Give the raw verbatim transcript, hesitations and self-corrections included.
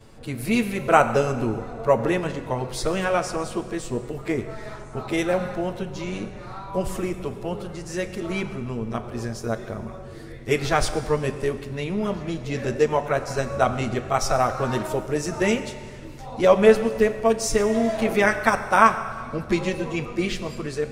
que vive bradando problemas de corrupção em relação à sua pessoa. Por quê? Porque ele é um ponto de conflito, um ponto de desequilíbrio no, na presença da Câmara. Ele já se comprometeu que nenhuma medida democratizante da mídia passará quando ele for presidente, e ao mesmo tempo pode ser o que vier acatar um pedido de impeachment, por exemplo,